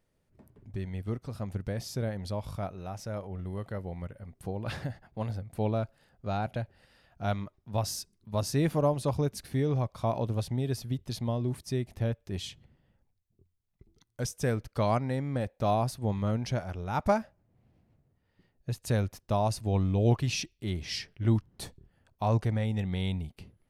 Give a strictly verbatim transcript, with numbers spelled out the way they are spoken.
bin mich wirklich am Verbessern in Sachen Lesen und Schauen, wo mir empfohlen, wo uns empfohlen werden. Ähm, was, was ich vor allem so ein bisschen das Gefühl hatte, oder was mir ein weiteres Mal aufgezeigt hat, ist, es zählt gar nicht mehr das, was Menschen erleben. Es zählt das, was logisch ist, laut allgemeiner Meinung.